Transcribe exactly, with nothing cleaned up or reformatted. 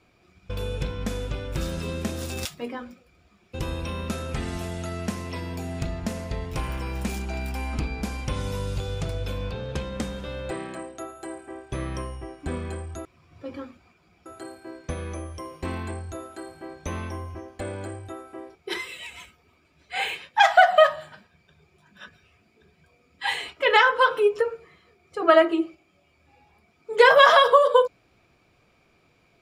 Pegang. Pegang. Kenapa gitu? Coba lagi. Gak mau.